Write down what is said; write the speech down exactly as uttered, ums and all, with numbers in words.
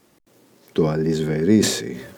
το αλυσβερίσι